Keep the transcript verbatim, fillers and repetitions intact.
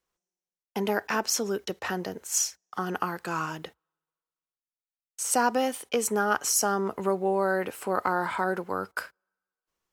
and our absolute dependence on our God. Sabbath is not some reward for our hard work,